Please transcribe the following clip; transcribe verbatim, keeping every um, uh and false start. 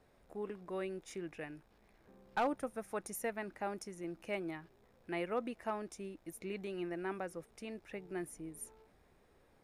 school-going children. Out of the forty-seven counties in Kenya, Nairobi County is leading in the numbers of teen pregnancies.